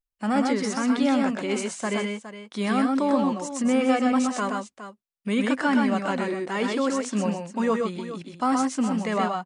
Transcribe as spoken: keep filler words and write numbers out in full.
ななじゅうさんぎあんが提出され、議案等の説明がありました。むいかかんにわたる代表質問及び一般質問では、